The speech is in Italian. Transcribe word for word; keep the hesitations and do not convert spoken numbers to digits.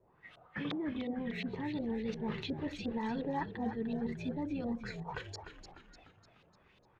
Figlio di un ufficiale nell'esercito, si laurea all'Università di Oxford.